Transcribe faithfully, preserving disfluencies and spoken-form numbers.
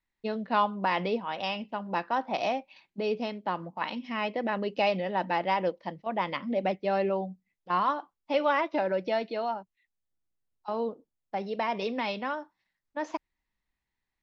Nhưng không, bà đi Hội An xong bà có thể đi thêm tầm khoảng hai tới ba mươi cây nữa là bà ra được thành phố Đà Nẵng để bà chơi luôn. Đó, thấy quá trời đồ chơi chưa? Ừ, tại vì ba điểm này nó nó